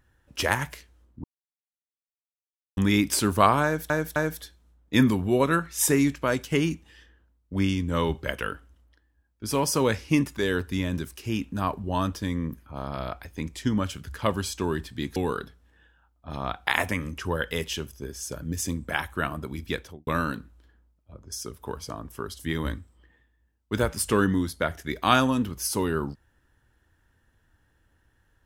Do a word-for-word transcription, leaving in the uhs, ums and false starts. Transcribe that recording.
Jack? Only eight survived. In the water, saved by Kate? We know better. There's also a hint there at the end of Kate not wanting, uh, I think, too much of the cover story to be explored, uh, adding to our itch of this uh, missing background that we've yet to learn. Uh, this is, of course, on first viewing. With that, the story moves back to the island with Sawyer